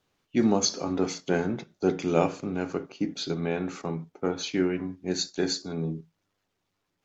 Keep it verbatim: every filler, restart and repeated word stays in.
You must understand that love never keeps a man from pursuing his destiny.